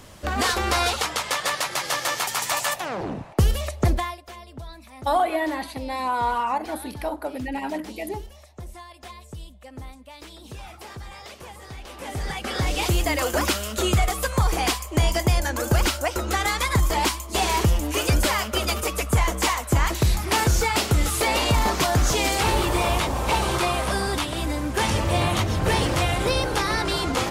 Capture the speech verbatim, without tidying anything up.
اه يعني عشان اعرف الكوكب ان انا عملت كذا. 기다려 왜 기다렸어 뭐해 내가 내 맘을 왜 왜 말하면 안 돼 yeah 그냥 차 그냥 착착착착착 No shame to say I want you Hey there hey there 우리는 great pair great pair 네 맘이